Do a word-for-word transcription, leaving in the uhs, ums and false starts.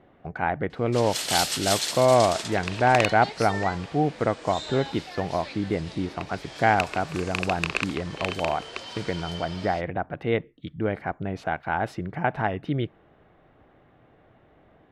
ส่งขายไปทั่วโลกครับแล้วก็ยังได้รับรางวัลผู้ประกอบธุรกิจส่งออกดีเด่นปีสองพันสิบเก้าครับหรือรางวัล พี เอ็ม Award ซึ่งเป็นรางวัลใหญ่ระดับประเทศอีกด้วยครับในสาขาสินค้าไทยที่มี